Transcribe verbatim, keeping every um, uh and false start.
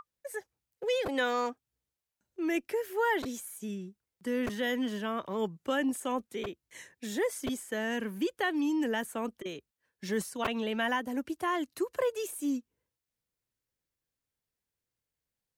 Oui ou non? Mais que vois-je ici? De jeunes gens en bonne santé. Je suis sœur Vitamine la santé. Je soigne les malades à l'hôpital tout près d'ici.